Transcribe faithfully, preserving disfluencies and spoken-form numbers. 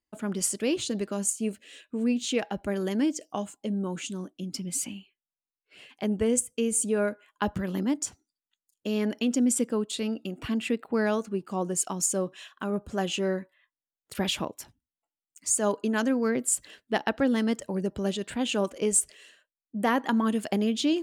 from this situation because you've reached your upper limit of emotional intimacy. And this is your upper limit. In intimacy coaching, in tantric world, we call this also our pleasure threshold. So in other words, the upper limit or the pleasure threshold is that amount of energy